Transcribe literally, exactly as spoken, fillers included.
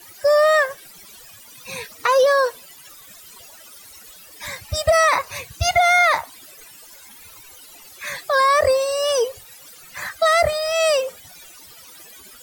Kak! Ayuh! Tidak! Tidak! Lari! Lari!